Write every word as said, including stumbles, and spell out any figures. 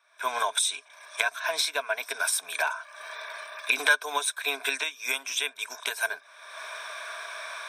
병은 없이 약 한 시간 만에 끝났습니다. 린다 토머스 크린필드 유엔 주재 미국 대사는